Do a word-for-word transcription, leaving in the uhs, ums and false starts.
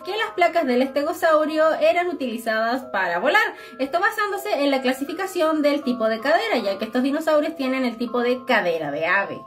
que las placas del estegosaurio eran utilizadas para volar. Esto basándose en la clasificación del tipo de cadera, ya que estos dinosaurios tienen el tipo de cadera de ave.